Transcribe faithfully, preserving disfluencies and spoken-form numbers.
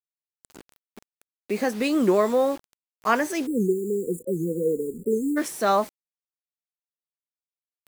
Because being normal, honestly, being normal is overrated. Being yourself